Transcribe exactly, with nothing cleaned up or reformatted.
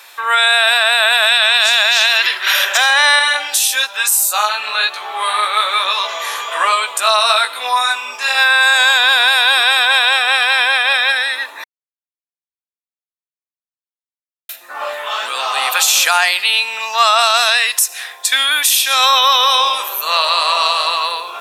red. And should this sunlit world grow dark one day, we'll leave a shining light to show the